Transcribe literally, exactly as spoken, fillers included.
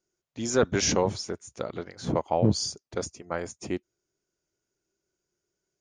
Dieser Bischof setzte allerdings voraus, dass die Majestät